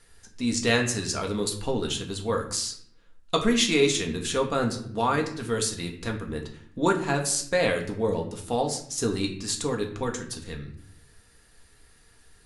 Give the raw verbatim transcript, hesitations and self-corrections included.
These dances are the most Polish of his works. Appreciation of Chopin's wide diversity of temperament would have spared the world the false, silly, distorted portraits of him.